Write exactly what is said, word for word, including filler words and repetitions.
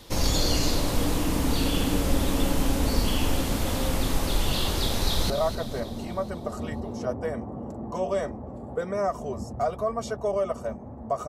זה רק אתם, כי אם אתם תחליטו שאתם גורם ב-מאה אחוז על כל מה שקורה לכם